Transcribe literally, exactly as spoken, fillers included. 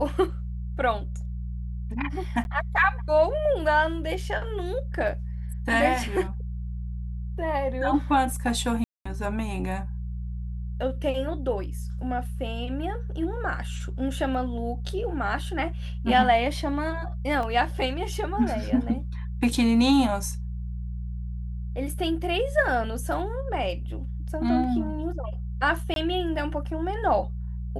Pronto. Acabou o mundo, ela não deixa nunca. Sério? Deixa... Sério. São quantos cachorrinhos, amiga? Eu tenho dois, uma fêmea e um macho. Um chama Luke, o macho, né? E uhum. a Leia chama... Não, e a fêmea chama Leia, né? Pequenininhos? Eles têm três anos, são médio. São tão hum. pequenininhos, não. A fêmea ainda é um pouquinho menor.